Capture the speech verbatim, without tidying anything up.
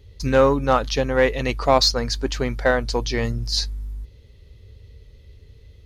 No not generate any crosslinks between parental genes.